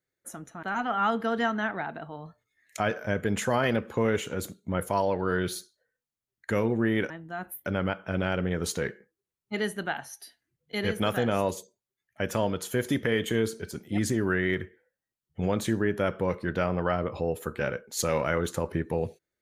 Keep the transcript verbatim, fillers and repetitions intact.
Sometimes That'll, I'll go down that rabbit hole. I, I've been trying to push as my followers go read that's, an Anatomy of the State. It is the best. It if is nothing best. else, I tell them it's fifty pages. It's an yep. easy read. And once you read that book, you're down the rabbit hole. Forget it. So I always tell people,